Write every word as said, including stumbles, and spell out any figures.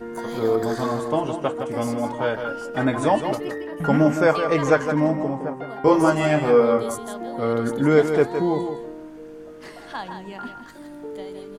Euh, dans un instant, j'espère que tu vas nous montrer un exemple. Comment faire exactement, comment faire de bonne manière euh, euh, l'E F T pour